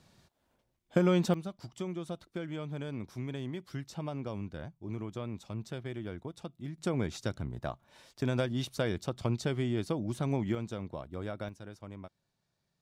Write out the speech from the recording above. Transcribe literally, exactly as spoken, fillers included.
헬로윈 참사 국정조사 특별위원회는 국민의힘이 불참한 가운데 오늘 오전 전체 회의를 열고 첫 일정을 시작합니다. 지난달 이십사일 첫 전체 회의에서 우상호 위원장과 여야 간사를 선임